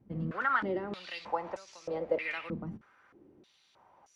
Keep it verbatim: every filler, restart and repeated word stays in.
de ninguna manera un reencuentro con mi anterior agrupación.